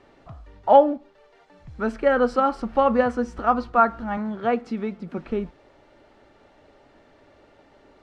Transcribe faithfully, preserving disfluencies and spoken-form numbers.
Og hvad sker der så? Så får vi altså et straffespark, drenge. Rigtig vigtigt for Kate.